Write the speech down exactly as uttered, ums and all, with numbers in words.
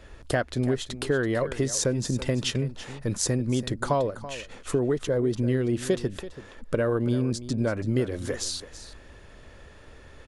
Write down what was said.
Captain wished to carry out his son's intention and send me to college, for which I was nearly fitted, but our means did not admit of this.